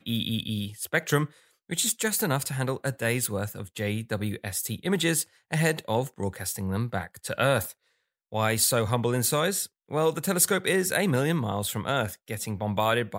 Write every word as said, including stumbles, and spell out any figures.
E E E spectrum, which is just enough to handle a day's worth of J W S T images ahead of broadcasting them back to Earth. Why so humble in size? Well, the telescope is a million miles from Earth, getting bombarded by